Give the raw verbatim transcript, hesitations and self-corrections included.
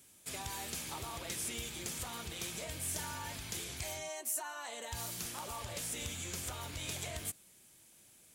I'll always see you from the inside, the inside out. I'll always see you from the inside.